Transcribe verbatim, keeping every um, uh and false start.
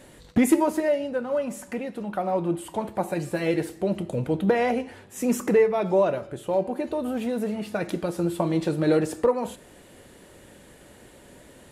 E se você ainda não é inscrito no canal do desconto passagens aéreas ponto com ponto br, se inscreva agora, pessoal, porque todos os dias a gente está aqui passando somente as melhores promoções.